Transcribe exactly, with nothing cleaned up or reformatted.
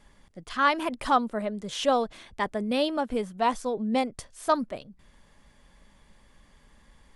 The time had come for him to show that the name of his vessel meant something.